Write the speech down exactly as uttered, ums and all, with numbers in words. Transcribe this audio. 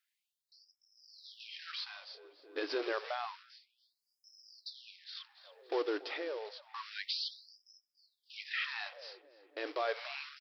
is in their mouths, for their tails are like heads, and by means